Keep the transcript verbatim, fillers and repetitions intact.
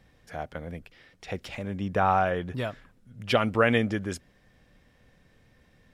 happened. I think Ted Kennedy died. Yeah. John Brennan did this